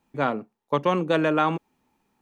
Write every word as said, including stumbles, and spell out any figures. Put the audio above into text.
gal ko toon galle laamu